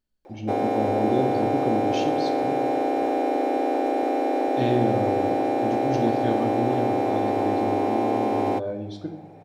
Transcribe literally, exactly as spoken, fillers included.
Je les coupe en rondelles, un peu comme des chips, quoi. Et, euh, et du coup, je les fais revenir avec des oignons, l'ail. Est-ce que